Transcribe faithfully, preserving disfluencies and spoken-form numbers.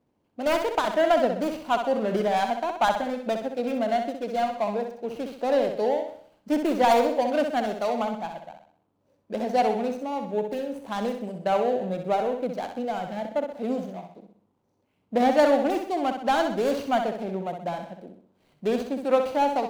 મને છે પાટણમાં જગદીશ ઠાકોર લડી રહ્યા હતા. પાટણ એક બેઠક એવી મનાતી કે જ્યાં કોંગ્રેસ કોશિશ કરે તો જીતી જાય એવું કોંગ્રેસના નેતાઓ માનતા હતા. બે હજાર ઓગણીસમાં વોટિંગ સ્થાનિક મુદ્દાઓ ઉમેદવારો કે જાતિના આધાર પર થયું જ નહોતું. બે હજાર ઓગણીસનું મતદાન દેશ માટે થયેલું મતદાન હતું. દેશની સુરક્ષા સૌથી